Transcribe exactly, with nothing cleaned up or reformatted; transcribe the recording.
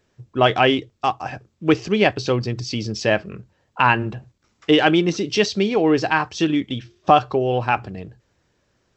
like I, uh, we're three episodes into season seven, and it, I mean, is it just me, or is absolutely fuck all happening?